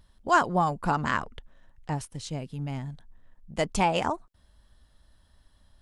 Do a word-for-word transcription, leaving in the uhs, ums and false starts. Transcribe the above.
"What won't come out?" asked the Shaggy Man. "The tail?"